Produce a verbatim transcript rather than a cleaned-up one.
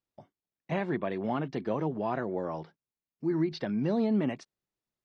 Everybody wanted to go to Waterworld. We reached a million minutes